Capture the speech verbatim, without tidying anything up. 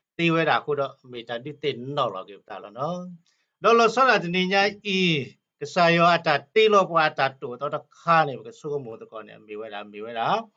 ตีเวลาคุณเมตาดิเต็นนอกหรอกเกี่ยวกับแล้วเนาะแล้วเราสอนอะไรนี่เนี่ยอีก็สายอาจจะตีโลกว่าอาจจะตัวต้องฆ่าเนี่ยมันก็สู้กับหมูตะกอนเนี่ยมีเวลามีเวลา